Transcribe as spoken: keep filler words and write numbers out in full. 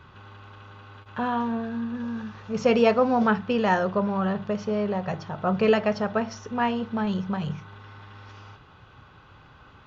Ah, y sería como más pilado, como una especie de la cachapa, aunque la cachapa es maíz, maíz, maíz.